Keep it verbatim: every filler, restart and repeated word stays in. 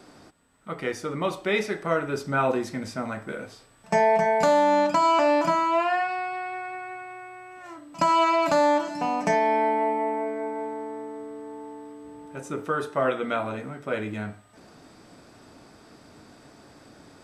Okay, so the most basic part of this melody is going to sound like this. That's the first part of the melody. Let me play it again.